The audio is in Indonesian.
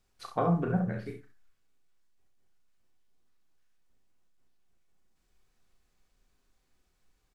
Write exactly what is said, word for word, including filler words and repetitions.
Sekolah bener nggak sih?